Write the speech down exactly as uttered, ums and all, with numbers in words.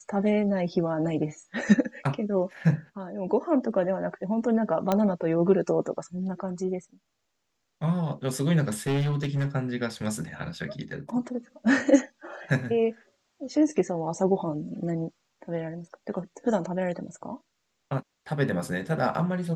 食べない日はないです。あ、けど、はい、でもご飯とかではなくて、本当になんかバナナとヨーグルトとかそんな感じですね。ああ、でもすごいなんか西洋的な感じがしますね、話を聞いてると。本当ですか？えー、俊介さんは朝ごはん何食べられますか？てか、普段食べられてますか？あ、食べてますね。ただ、あんまりそ